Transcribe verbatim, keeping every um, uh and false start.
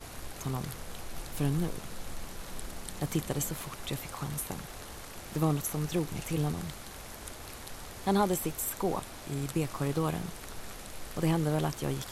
honom förrän nu. Jag tittade så fort jag fick chansen. Det var något som drog mig till honom. Han hade sitt skåp i B-korridoren och det hände väl att jag gick